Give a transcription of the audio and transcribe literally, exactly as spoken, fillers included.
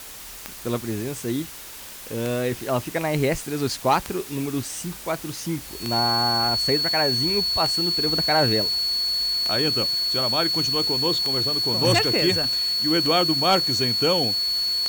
pela presença aí. Uh, ela fica na R S trezentos e vinte e quatro, número quinhentos e quarenta e cinco, na saída pra Carazinho, passando o trevo da Caravela. Aí então, senhora Mari continua conosco, conversando conosco aqui. E o Eduardo Marques, então,